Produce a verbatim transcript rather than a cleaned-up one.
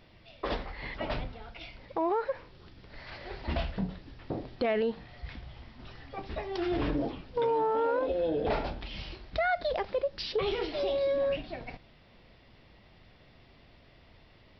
Oh, Daddy. Oh, doggy, I'm gonna cheat you.